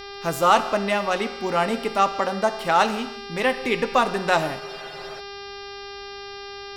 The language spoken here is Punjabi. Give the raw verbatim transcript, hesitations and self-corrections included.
ਹਜ਼ਾਰ ਪੰਨਿਆਂ ਵਾਲੀ ਪੁਰਾਣੀ ਕਿਤਾਬ ਪੜ੍ਹਨ ਦਾ ਖਿਆਲ ਹੀ ਮੇਰਾ ਢਿੱਡ ਭਰ ਦਿੰਦਾ ਹੈ।